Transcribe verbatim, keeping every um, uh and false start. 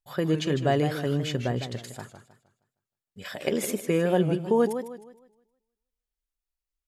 מיוחדת של בעלי חיים שבה השתתפה. מיכאל סיפר על ביקור